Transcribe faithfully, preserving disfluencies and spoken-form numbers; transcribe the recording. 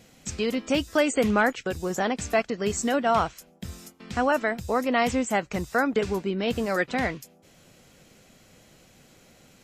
due to take place in March but was unexpectedly snowed off. However, organizers have confirmed it will be making a return.